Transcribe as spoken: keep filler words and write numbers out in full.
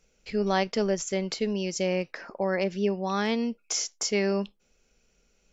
who like to listen to music, or if you want to